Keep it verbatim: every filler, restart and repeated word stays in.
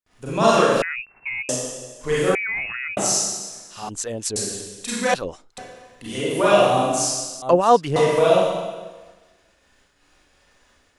The mother with her Hans answered to Gretel, "Behave well, Hans." "Oh, I'll behave well."